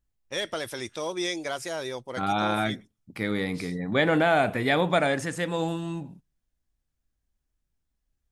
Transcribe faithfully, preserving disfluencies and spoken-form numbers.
Épale, feliz, todo bien, gracias a Dios, por aquí todo Ah, fino. qué bien, qué bien. Bueno, nada, te llamo para ver si hacemos un